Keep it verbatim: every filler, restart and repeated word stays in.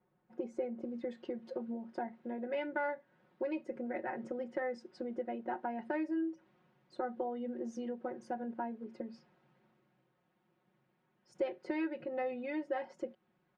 fifty centimetres cubed of water. Now remember, we need to convert that into litres, so we divide that by a thousand, so our volume is zero point seven five litres. Step two, we can now use this to